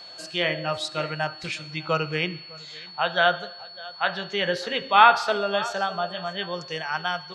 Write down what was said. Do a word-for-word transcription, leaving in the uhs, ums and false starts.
नफ्स करबेन आत्मशुद्धि करबेन। हजरत हजरत रसूल पाक सल्लल्लाहु अलैहि वसल्लम माঝে माঝে बोलतेন आना